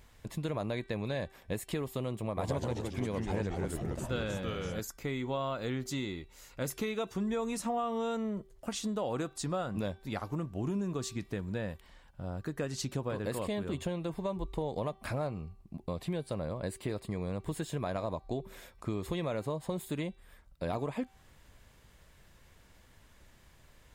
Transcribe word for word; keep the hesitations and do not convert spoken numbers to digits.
팀들을 만나기 때문에 에스케이로서는 정말 마지막까지 집중력을 발휘해야 될 것 같습니다. 네. 네. 에스케이와 엘지. 에스케이가 분명히 상황은 훨씬 더 어렵지만 네. 또 야구는 모르는 것이기 때문에 아, 끝까지 지켜봐야 될 것 같고요. 에스케이는 또 이천 년대 후반부터 워낙 강한 어, 팀이었잖아요. 에스케이 같은 경우에는 포스트시즌을 많이 나가봤고 그 소위 말해서 선수들이 야구를 할